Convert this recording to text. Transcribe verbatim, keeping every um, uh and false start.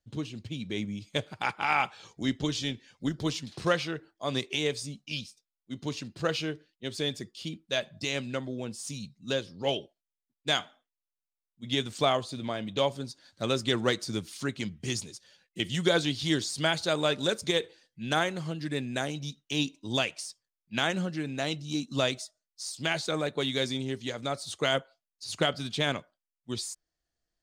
pushing P, baby. we pushing, we pushing pressure on the A F C East. We pushing pressure, you know what I'm saying, to keep that damn number one seed. Let's roll. Now, we gave the flowers to the Miami Dolphins. Now let's get right to the freaking business. If you guys are here, smash that like. Let's get nine hundred ninety-eight likes. nine hundred ninety-eight likes. Smash that like while you guys are in here. If you have not subscribed, subscribe to the channel. We're